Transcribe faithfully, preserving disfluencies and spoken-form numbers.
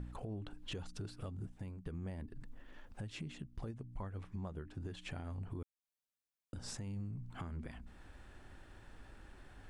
cold justice of the thing demanded that she should play the part of mother to this child who had the same convent.